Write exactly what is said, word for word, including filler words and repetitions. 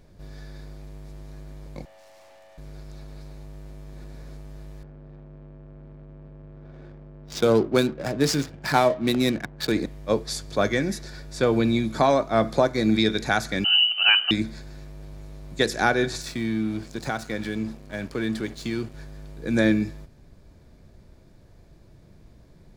So when this is how Minion actually invokes plugins. So when you call a plugin via the task engine, it gets added to the task engine and put into a queue, and then